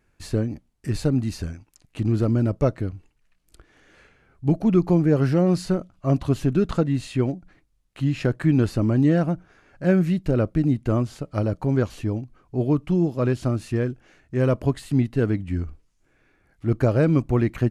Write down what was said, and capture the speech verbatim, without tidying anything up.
Saint et Samedi Saint, qui nous amène à Pâques. Beaucoup de convergences entre ces deux traditions qui, chacune à sa manière, invitent à la pénitence, à la conversion, au retour à l'essentiel et à la proximité avec Dieu. Le carême, pour les chrétiens,